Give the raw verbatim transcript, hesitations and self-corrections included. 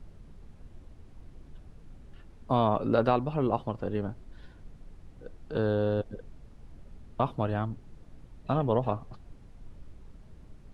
اه لا، ده على البحر الاحمر تقريبا. آه، احمر يا عم. انا بروحها.